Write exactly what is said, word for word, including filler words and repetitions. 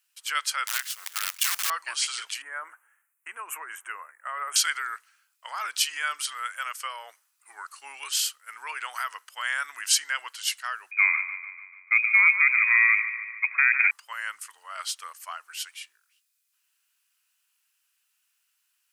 Jets had an excellent draft. Joe Douglas is a G M. He knows what he's doing. I would say there are a lot of G Ms in the N F L who are clueless and really don't have a plan. We've seen that with the Chicago plan for the last uh, five or six years.